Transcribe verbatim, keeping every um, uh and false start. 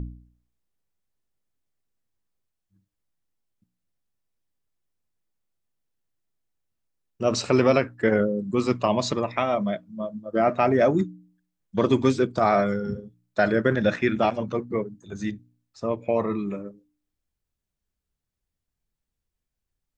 لا بس خلي بالك، آه، الجزء بتاع مصر ده حقق م- م- مبيعات عالية قوي. برضو الجزء بتاع بتاع اليابان الأخير ده عمل ضجة بنت لذينه بسبب حوار ال...